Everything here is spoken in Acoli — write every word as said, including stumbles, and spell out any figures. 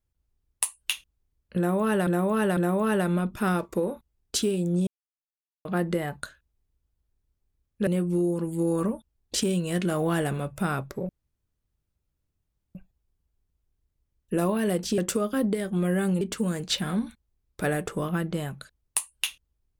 Lawala lawala lawala ma purple tye inyim gwok adek dok buru buru tye inget lawala ma purple. Lawala acel twak adek ma rangi tye tung acam pa latwok adek.